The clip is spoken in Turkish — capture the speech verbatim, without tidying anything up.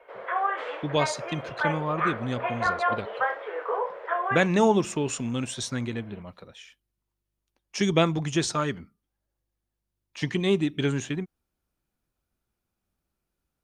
Bu bahsettiğim kükreme vardı ya, bunu yapmamız lazım. Bir dakika. Ben ne olursa olsun bunların üstesinden gelebilirim arkadaş. Çünkü ben bu güce sahibim. Çünkü neydi biraz önce söylediğim